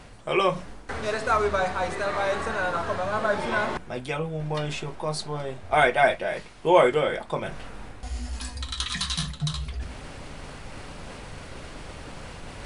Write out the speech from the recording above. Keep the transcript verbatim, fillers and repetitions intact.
Hello? Yeah, let's start with my high style vibes and I come on vibes now. My girl home boy, she a cuss boy. Alright, alright, alright. Don't worry, don't worry, I comment.